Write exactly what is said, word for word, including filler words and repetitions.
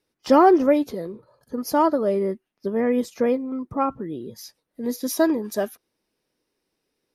John Drayton consolidated the various Drayton properties, and his descendants have